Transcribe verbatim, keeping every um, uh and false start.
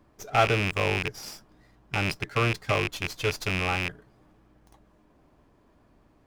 It's Adam Voges, and the current coach is Justin Langer.